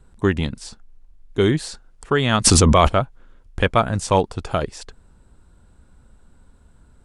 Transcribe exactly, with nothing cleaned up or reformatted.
Ingredients: goose, three ounces of butter, pepper and salt to taste.